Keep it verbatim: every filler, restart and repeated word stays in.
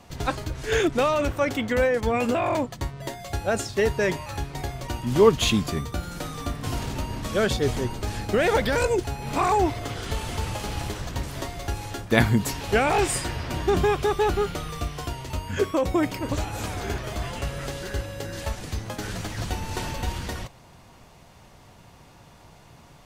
No, the fucking grave. Oh no. That's cheating. You're cheating. You're cheating. Grave again? How? Damn it. Yes! Oh my god.